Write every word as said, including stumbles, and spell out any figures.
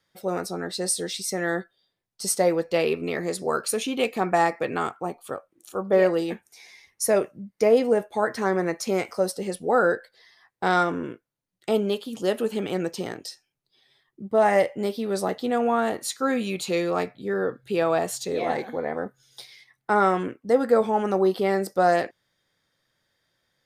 influence on her sister, she sent her to stay with Dave near his work. So she did come back, but not like for, for barely. Yeah. So Dave lived part-time in a tent close to his work. Um, and Nikki lived with him in the tent. But Nikki was like, you know what? Screw you two. Like, you're P O S too. Yeah. Like, whatever. Um, they would go home on the weekends, but